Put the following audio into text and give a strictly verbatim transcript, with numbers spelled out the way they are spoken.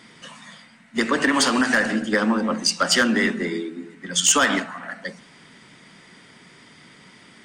Después tenemos algunas características, digamos, de participación de, de, de los usuarios con